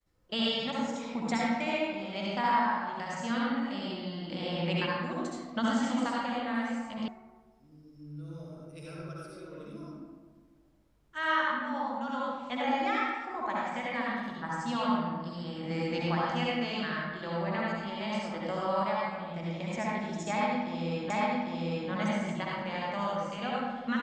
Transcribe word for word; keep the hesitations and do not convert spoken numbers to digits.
Eh, no sé si escuchaste eh, de esta aplicación el, eh, de Kahoot. No sé si lo usaste alguna vez. No, ¿es algo parecido al algoritmo? Ah, no, no, no. En realidad es como para hacer gamificación eh, de, de cualquier tema. Y lo bueno que tiene, sobre todo ahora con la inteligencia artificial, es que, que no necesitas crear todo de cero. Más